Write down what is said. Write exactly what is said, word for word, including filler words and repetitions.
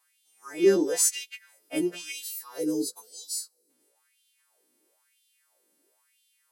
Realistic N B A Finals goals?